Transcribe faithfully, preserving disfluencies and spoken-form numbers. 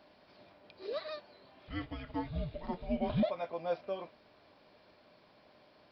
Czy jest Panie w domku? Pogratulował Pan jako Nestor?